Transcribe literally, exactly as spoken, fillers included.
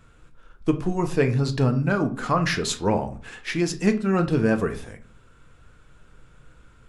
The poor thing has done no conscious wrong. She is ignorant of everything.